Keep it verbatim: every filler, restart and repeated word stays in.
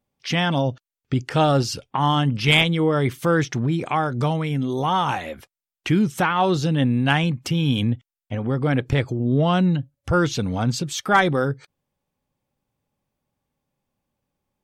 channel because on January first, we are going live, two thousand nineteen, and we're going to pick one person, one subscriber